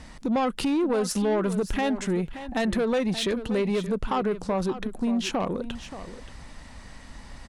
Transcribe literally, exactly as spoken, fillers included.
The Marquis was Lord of the Pantry, and her Ladyship Lady of the Powder Closet to Queen Charlotte.